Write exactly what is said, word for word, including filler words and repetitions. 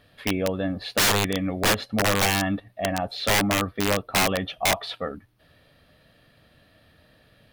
field and studied in Westmoreland and at Somerville College, Oxford.